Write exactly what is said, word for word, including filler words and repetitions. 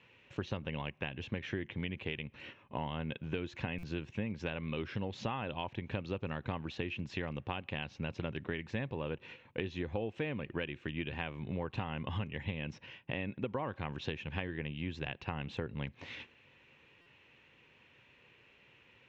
for something like that. Just make sure you're communicating on those kinds of things. That emotional side often comes up in our conversations here on the podcast, and that's another great example of it. Is your whole family ready for you to have more time on your hands? And the broader conversation of how you're going to use that time, certainly.